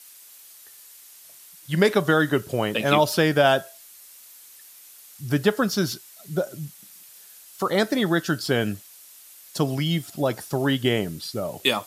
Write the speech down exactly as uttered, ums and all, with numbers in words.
You make a very good point. Thank and you. I'll say that the difference is the, for Anthony Richardson to leave like three games though. Yeah.